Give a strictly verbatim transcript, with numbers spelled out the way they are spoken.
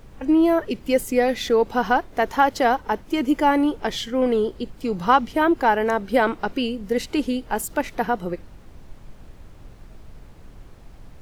Cornea इत्यस्य क्षोभः तथा च अत्यधिकानि अश्रूणि इत्युभाभ्यां कारणाभ्याम् अपि दृष्टिः अस्पष्टः भवेत्।